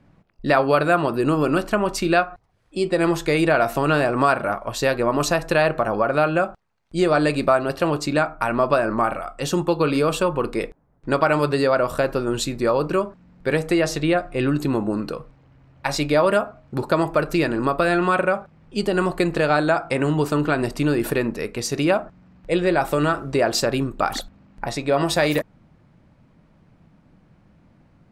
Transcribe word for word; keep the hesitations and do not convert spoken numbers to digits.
La guardamos de nuevo en nuestra mochila y tenemos que ir a la zona de Almarra, o sea que vamos a extraer para guardarla y llevarla equipada en nuestra mochila al mapa de Almarra. Es un poco lioso porque no paramos de llevar objetos de un sitio a otro, pero este ya sería el último punto. Así que ahora buscamos partida en el mapa de Almarra y tenemos que entregarla en un buzón clandestino diferente, que sería el de la zona de Al Sarim Pass. Así que vamos a ir